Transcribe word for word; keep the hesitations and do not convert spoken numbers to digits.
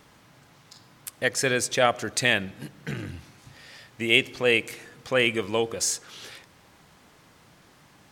Exodus chapter ten, the eighth plague, plague of locusts.